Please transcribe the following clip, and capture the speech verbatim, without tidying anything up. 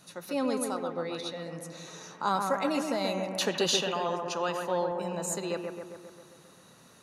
for family celebrations, uh, for anything traditional, joyful in the city of